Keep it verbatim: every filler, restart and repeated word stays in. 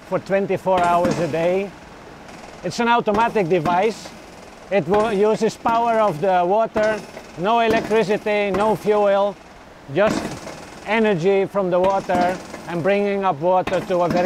for twenty-four hours a day. It's an automatic device. It uses power of the water, no electricity, no fuel, just energy from the water and bringing up water to a very